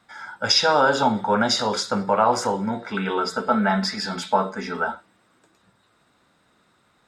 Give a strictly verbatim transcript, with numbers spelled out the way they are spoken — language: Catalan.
Això és on conèixer els temporals del nucli i les dependències ens pot ajudar.